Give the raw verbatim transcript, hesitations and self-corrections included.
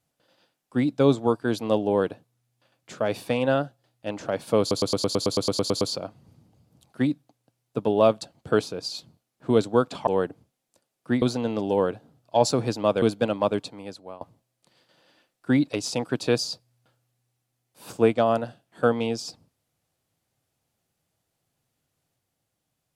Greet those workers in the Lord, Tryphena and Tryphosa. Greet the beloved Persis, who has worked hard, Lord. Greet chosen in the Lord, also his mother, who has been a mother to me as well. Greet Asyncritus, Phlegon, Hermes,